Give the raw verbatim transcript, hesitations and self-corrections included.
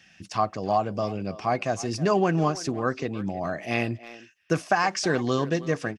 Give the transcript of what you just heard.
we've talked a lot about in a podcast, is no one wants to work anymore. And the facts are a little bit different.